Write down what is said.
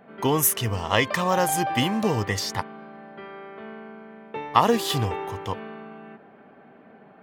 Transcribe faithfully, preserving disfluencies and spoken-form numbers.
ゴンスケは相変わらず貧乏でした。ある日のこと、